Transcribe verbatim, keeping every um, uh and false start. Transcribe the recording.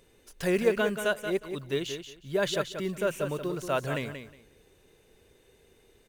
स्थैर्यकांचा एक उद्देश या शक्तींचा समतोल साधणे